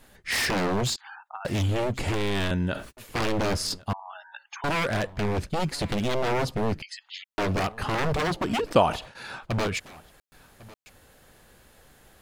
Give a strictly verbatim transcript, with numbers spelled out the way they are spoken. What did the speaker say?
shows. Uh, you can find us on Twitter at Beer with Geeks. You can email us, beer with geeks at gmail dot com. Tell us what you thought about